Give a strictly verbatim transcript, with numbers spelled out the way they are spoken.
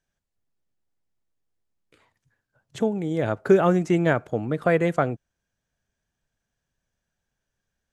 ช่วงนี้อะครับ คือเอาจริง ๆ อะ ผมไม่ค่อยได้ฟัง